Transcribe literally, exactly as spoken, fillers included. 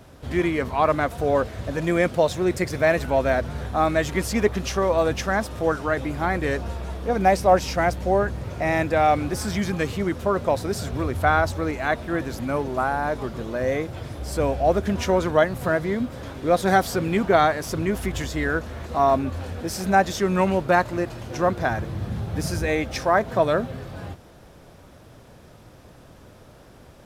Beauty of AutoMap four and the new Impulse really takes advantage of all that. Um, as you can see, the control, uh, the transport right behind it, we have a nice large transport, and um, this is using the Huey protocol, so this is really fast, really accurate. There's no lag or delay, so all the controls are right in front of you. We also have some new guys, some new features here. Um, this is not just your normal backlit drum pad. This is a tricolor.